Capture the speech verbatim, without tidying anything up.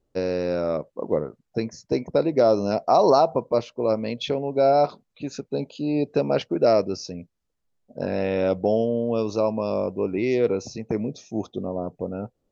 É, agora, tem que, tem que estar ligado, né? A Lapa, particularmente, é um lugar que você tem que ter mais cuidado, assim. É bom é usar uma doleira, assim, tem muito furto na Lapa, né?